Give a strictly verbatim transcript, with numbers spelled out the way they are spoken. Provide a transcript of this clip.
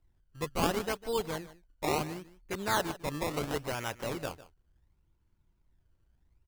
व्यापारी का भोजन पानी ते न्हारी कम्में लेइयै जाना चाहिदा।